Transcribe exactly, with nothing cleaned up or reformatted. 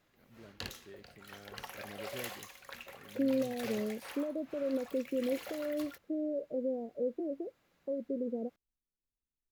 Blanquete, ¿qué más? Armando Claro, claro, pero la cuestión está es que, o sea, es eso, o utilizar